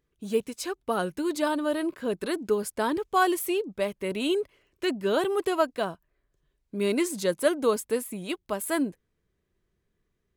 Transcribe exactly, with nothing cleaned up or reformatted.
ییٚتہ چھےٚ پالتو جانورن خٲطرٕ دوستانہٕ پالیسی بہترین تہٕ غیر متوقع، میٲنس جٔژل دوستس ییہِ یہ پسند۔